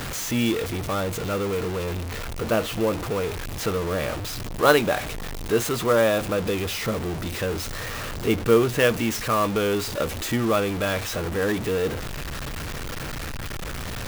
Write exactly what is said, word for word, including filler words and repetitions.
see if he finds another way to win, but that's one point to the Rams. Running back. This is where I have my biggest trouble because they both have these combos of two running backs that are very good.